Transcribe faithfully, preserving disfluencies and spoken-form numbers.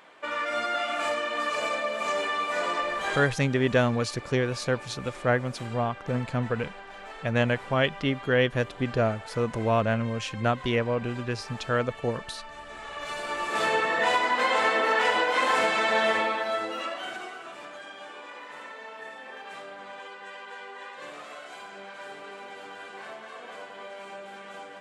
First thing to be done was to clear the surface of the fragments of rock that encumbered it, and then a quite deep grave had to be dug so that the wild animals should not be able to disinter the corpse.